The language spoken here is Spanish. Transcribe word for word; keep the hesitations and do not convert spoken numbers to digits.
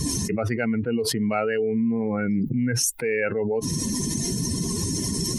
y básicamente los invade uno en un este robot.